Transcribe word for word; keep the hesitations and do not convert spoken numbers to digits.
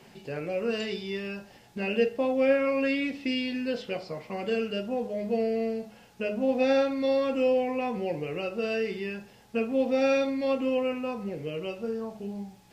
Dans l'oreille, dans les power, les fils, le soir sans chandelle, de beaux bonbons. Le beau vin m'endort, l'amour me réveille. Le beau vin m'endort, l'amour me réveille encore.